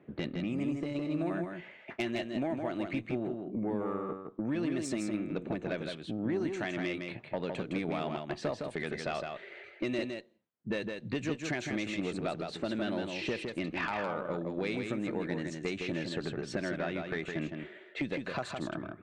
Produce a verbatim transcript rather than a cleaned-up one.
didn't mean anything anymore. And that, more importantly, people were really missing the point that I was really trying to make, although it took me a while myself to figure this out, in that that, that digital transformation was about this fundamental shift in power away from the organization as sort of the center of value creation to the customer.